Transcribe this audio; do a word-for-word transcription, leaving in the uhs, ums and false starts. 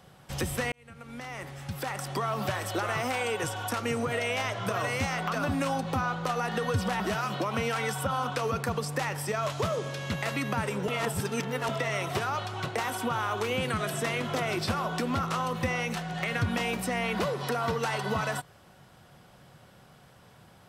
This ain't on the man, facts bro, facts, lot of haters, tell me where they at though, they at, I'm though. The new pop, all I do is rap, yo. Want me on your song, throw a couple stacks, yo. Woo. Everybody wants to do their own thing, yo. That's why we ain't on the same page, no. Do my own thing, and I maintain, Woo. Flow like water.